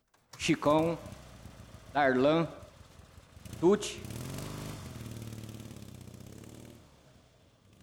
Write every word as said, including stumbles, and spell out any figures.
Chicão, Darlan, Tuti.